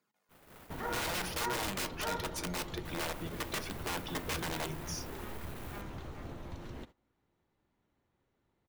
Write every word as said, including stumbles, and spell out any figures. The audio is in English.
Strong treated synoptically being a difficulty by means.